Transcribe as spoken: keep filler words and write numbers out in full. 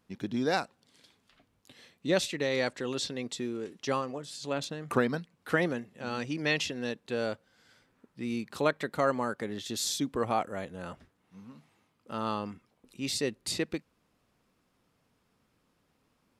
You could do that. Yesterday, after listening to John, what's his last name? Craman. Craman. Uh, he mentioned that uh, the collector car market is just super hot right now. Mm-hmm. um, he said typically